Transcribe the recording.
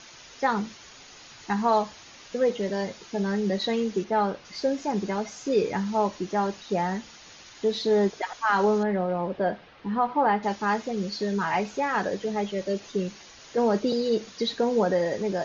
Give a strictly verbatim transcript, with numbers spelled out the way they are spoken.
这样，然后就会觉得可能你的声音比较声线比较细，然后比较甜，就是讲话温温柔柔的。然后后来才发现你是马来西亚的，就还觉得挺跟我第一就是跟我的那个